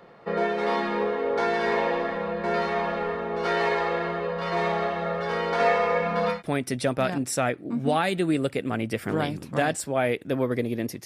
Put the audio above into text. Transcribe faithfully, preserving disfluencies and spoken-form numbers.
Point to jump out yeah. and decide, mm-hmm. why do we look at money differently? Right, That's right. why that what we're going to get into